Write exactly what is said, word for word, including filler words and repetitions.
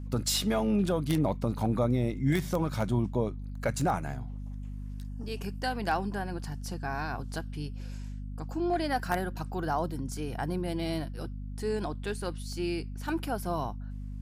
어떤 치명적인 어떤 건강에 유해성을 가져올 것 같지는 않아요. 근데 객담이 나온다는 것 자체가 어차피 그러니까 콧물이나 가래로 밖으로 나오든지 아니면은 여튼 어쩔 수 없이 삼켜서